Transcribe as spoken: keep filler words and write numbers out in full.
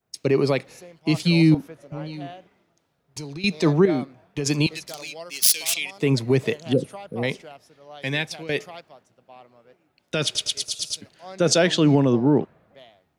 but it was like, if you, when you delete the root, does it need to delete the associated things with it? Yeah. Right? And that's what... That's, that's actually one of the rules.